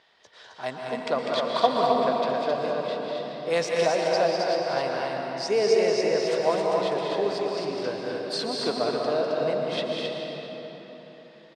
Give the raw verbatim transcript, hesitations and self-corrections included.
Ein unglaublich kommunikativer Mensch. Er ist gleichzeitig ein sehr, sehr, sehr freundlicher, positiver, zugewandter Mensch.